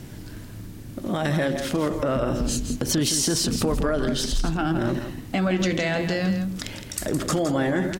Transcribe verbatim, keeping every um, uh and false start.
I had four, uh, three sisters, four brothers. Uh-huh. Uh, and what did your dad do? A coal miner.